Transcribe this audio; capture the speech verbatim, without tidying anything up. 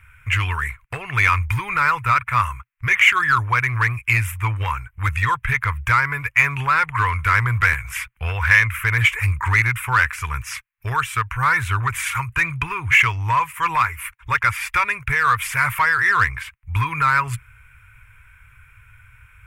Jewelry, only on Blue Nile dot com. Make sure your wedding ring is the one with your pick of diamond and lab-grown diamond bands, all hand-finished and graded for excellence. Or surprise her with something blue she'll love for life, like a stunning pair of sapphire earrings. Blue Nile's